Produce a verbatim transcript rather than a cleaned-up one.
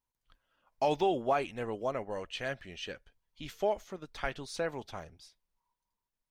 Although White never won a world championship, he fought for the title several times.